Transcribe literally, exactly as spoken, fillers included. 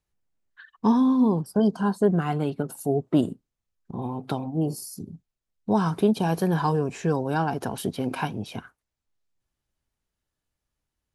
哦，所以他是埋了一个伏笔。哦，懂意思。哇，听起来真的好有趣哦，我要来找时间看一下。